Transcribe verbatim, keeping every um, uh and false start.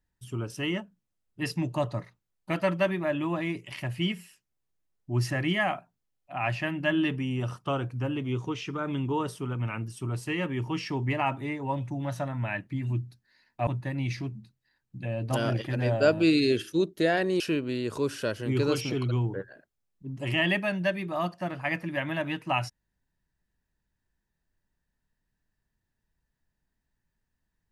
الثلاثيه اسمه قطر. قطر ده بيبقى اللي هو ايه، خفيف وسريع، عشان ده اللي بيخترق، ده اللي بيخش بقى من جوه السلا من عند الثلاثيه، بيخش وبيلعب ايه واحد اتنين مثلا مع البيفوت، او التاني يشوت آه، دبل يعني ده كده، بيشوت يعني مش بيخش، عشان كده بيخش اسمه لجوه. كارت. غالبا ده بيبقى اكتر الحاجات اللي بيعملها، بيطلع